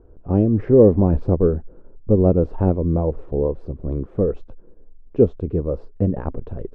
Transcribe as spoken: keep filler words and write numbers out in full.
I am sure of my supper, but let us have a mouthful of something first, just to give us an appetite."